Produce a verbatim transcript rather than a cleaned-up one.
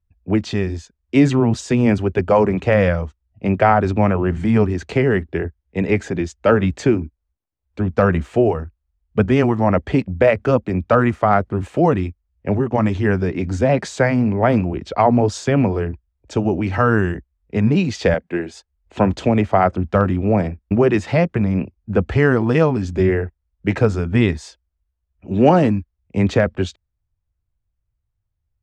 which is Israel sins with the golden calf, and God is going to reveal his character in Exodus thirty-two through thirty-four. But then we're going to pick back up in thirty-five through forty, and we're going to hear the exact same language, almost similar to what we heard in these chapters from twenty-five through thirty-one. What is happening, the parallel is there because of this. One, in chapters